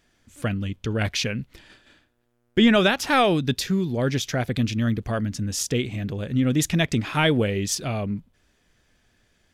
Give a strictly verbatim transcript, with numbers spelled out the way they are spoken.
friendly direction. But, you know, that's how the two largest traffic engineering departments in the state handle it. And, you know, these connecting highways, um,